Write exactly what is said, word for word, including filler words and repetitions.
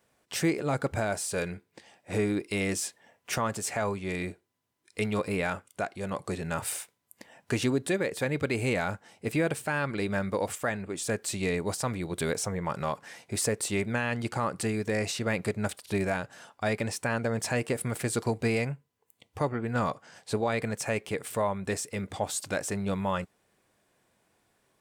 Treat it like a person who is trying to tell you in your ear that you're not good enough. Because you would do it to anybody here. If you had a family member or friend which said to you, well, some of you will do it, some of you might not, who said to you, man, you can't do this, you ain't good enough to do that. Are you going to stand there and take it from a physical being? Probably not. So why are you going to take it from this imposter that's in your mind?